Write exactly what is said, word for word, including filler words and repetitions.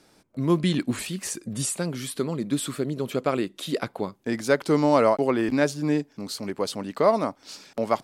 Mobile ou fixe distingue justement les deux sous-familles dont tu as parlé. Qui a quoi ? Exactement. Alors pour les nasinés, donc ce sont les poissons licornes, on va